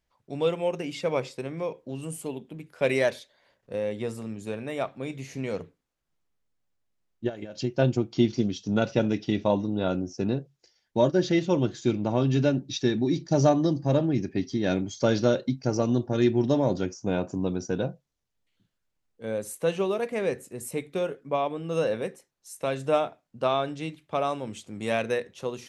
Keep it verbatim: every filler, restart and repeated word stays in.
Umarım orada işe başlarım ve uzun soluklu bir kariyer e, yazılım üzerine yapmayı düşünüyorum. Ya gerçekten çok keyifliymiş. Dinlerken de keyif aldım yani seni. Bu arada şey sormak istiyorum. Daha önceden işte bu ilk kazandığın para mıydı peki? Yani bu stajda ilk kazandığın parayı burada mı alacaksın hayatında mesela? E, staj olarak evet, e, sektör bağımında da evet. Stajda daha önce hiç para almamıştım. Bir yerde çalışıyordum.